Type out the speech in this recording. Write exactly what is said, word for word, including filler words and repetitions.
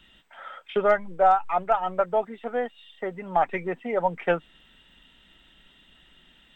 সুতরাং আমরা আন্ডারডগ হিসেবে সেদিন মাঠে গেছি এবং খেলছি।